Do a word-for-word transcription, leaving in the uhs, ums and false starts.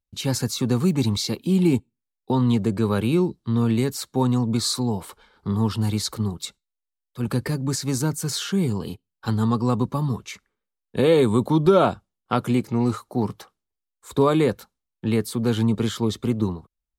Сейчас отсюда выберемся или...» Он не договорил, но Лец понял без слов. Нужно рискнуть. Только как бы связаться с Шейлой? Она могла бы помочь. «Эй, вы куда?» — окликнул их Курт. «В туалет». Лецу даже не пришлось придумывать.